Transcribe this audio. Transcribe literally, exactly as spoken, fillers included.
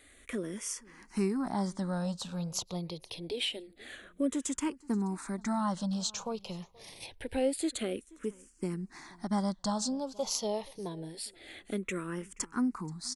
Nicholas, who, as the roads were in splendid condition, wanted to take them all for a drive in his troika, proposed to take with them about a dozen of the serf mummers and drive to Uncle's.